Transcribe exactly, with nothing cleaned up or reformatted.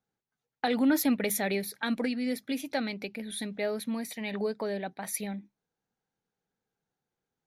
Algunos empresarios han prohibido explícitamente que sus empleados muestren el hueco de la pasión.